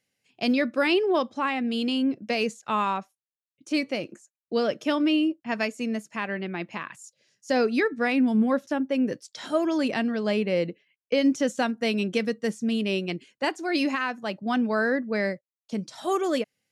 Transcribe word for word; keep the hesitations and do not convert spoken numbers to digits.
And your brain will apply a meaning based off two things. Will it kill me? Have I seen this pattern in my past? So your brain will morph something that's totally unrelated into something and give it this meaning. And that's where you have like one word where it can totally